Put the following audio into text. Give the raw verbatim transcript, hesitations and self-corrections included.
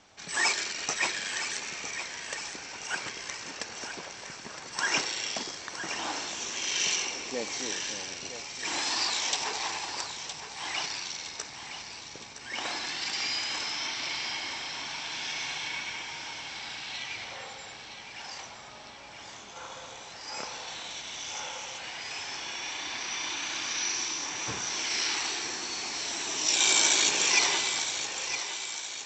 电视，嗯，电视。